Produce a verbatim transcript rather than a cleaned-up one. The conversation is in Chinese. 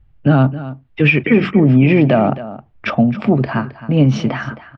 那就是日复一日的重复它，练习它。